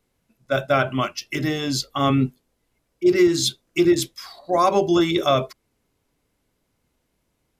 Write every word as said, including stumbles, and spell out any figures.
that that much. It is um, it is it is probably uh,